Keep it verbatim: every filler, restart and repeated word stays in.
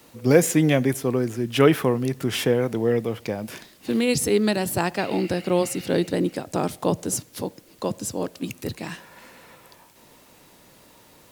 blessing and it's always a joy for me to share the word of God. Für mich ist es immer ein Segen und eine grosse Freude, wenn ich darf Gottes, Gottes Wort weitergeben darf.